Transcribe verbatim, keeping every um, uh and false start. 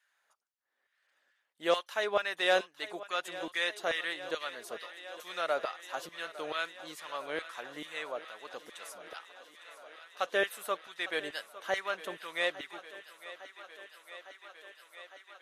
이어 타이완에 대한 미국과 중국의 차이를 인정하면서도 두 나라가 사십 년 동안 이 상황을 관리해왔다고 덧붙였습니다. 파텔 수석 부대변인은 타이완 총통의 미국